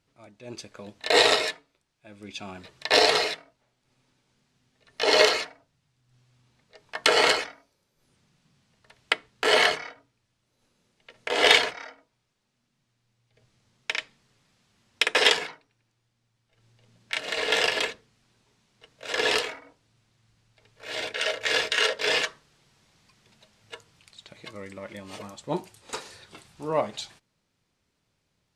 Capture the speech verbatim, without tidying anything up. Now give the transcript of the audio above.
identical every time. Let's take it very lightly on that last one. Right.